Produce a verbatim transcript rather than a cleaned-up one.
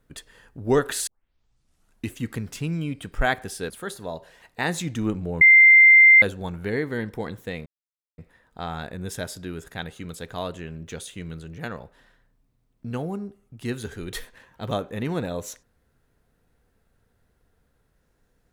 works if you continue to practice it. First of all, as you do it more, as one very, very important thing, uh, and this has to do with kind of human psychology and just humans in general, no one gives a hoot about anyone else